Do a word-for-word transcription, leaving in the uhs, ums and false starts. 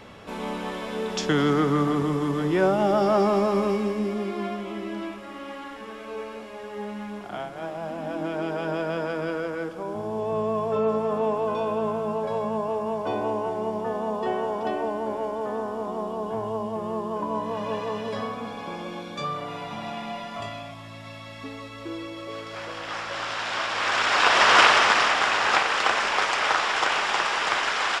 Too young at all.